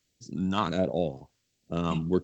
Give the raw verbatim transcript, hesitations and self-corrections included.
Not at all. Um, we're